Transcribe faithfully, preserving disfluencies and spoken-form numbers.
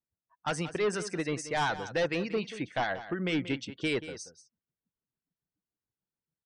As empresas credenciadas devem identificar, por meio de etiquetas,